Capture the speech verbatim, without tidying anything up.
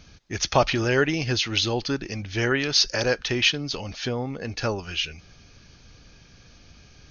Its popularity has resulted in various adaptations on film and television.